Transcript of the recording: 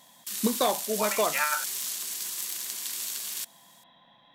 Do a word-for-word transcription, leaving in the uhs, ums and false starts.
มึงตอบกูมาก่อน